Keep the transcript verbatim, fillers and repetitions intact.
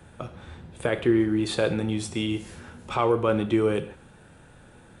factory reset and then use the power button to do it.